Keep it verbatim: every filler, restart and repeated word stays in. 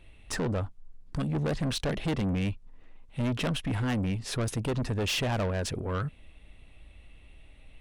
Tilda, don't you let him start hitting me. And he jumps behind me so as to get into the shadow, as it were.